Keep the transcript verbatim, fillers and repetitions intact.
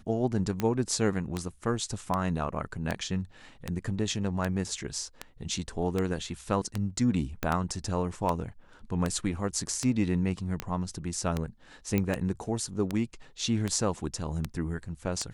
old and devoted servant was the first to find out our connection and the condition of my mistress, and she told her that she felt in duty bound to tell her father. But my sweetheart succeeded in making her promise to be silent, saying that in the course of the week she herself would tell him through her confessor.